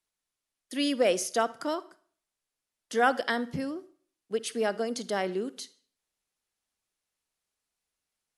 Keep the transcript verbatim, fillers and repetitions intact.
three-way stopcock, drug ampule, which we are going to dilute,